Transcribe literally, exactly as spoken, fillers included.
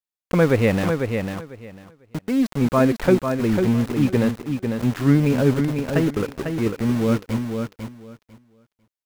Come over here now. Come over here now. Over here now. Pleased me by the coat sleeve and eagerness, eagerness, and drew me over to the table at the table and working, working, working.